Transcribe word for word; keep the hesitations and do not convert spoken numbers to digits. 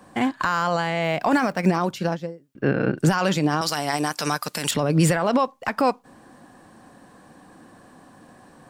ale ona ma tak naučila, že e, záleží naozaj aj na tom, ako ten človek vyzerá, lebo ako